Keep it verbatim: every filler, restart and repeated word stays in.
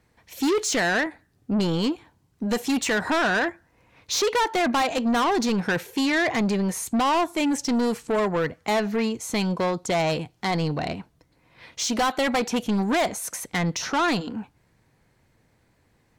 Future me, the future her, she got there by acknowledging her fear and doing small things to move forward every single day anyway. She got there by taking risks and trying.